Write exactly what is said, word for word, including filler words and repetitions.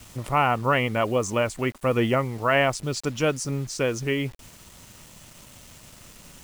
Fine rain that was last week for the young grass, Mister Judson, says he.